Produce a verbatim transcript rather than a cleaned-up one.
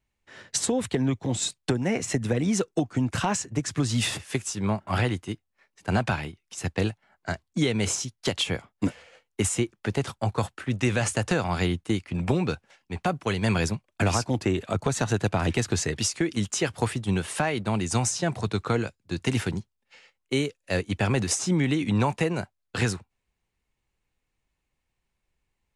Sauf qu'elle ne contenait, cette valise, aucune trace d'explosif. Effectivement, en réalité, c'est un appareil qui s'appelle un I M S I Catcher. Ouais. Et c'est peut-être encore plus dévastateur en réalité qu'une bombe, mais pas pour les mêmes raisons. Alors racontez, à quoi sert cet appareil? Qu'est-ce que c'est? Puisqu'il tire profit d'une faille dans les anciens protocoles de téléphonie et euh, il permet de simuler une antenne réseau.